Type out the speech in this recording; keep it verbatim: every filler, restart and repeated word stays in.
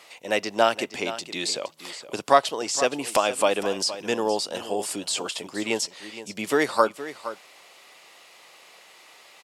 and I did not get paid to do so. With approximately seventy-five vitamins, minerals, and whole food sourced ingredients, you'd be very hard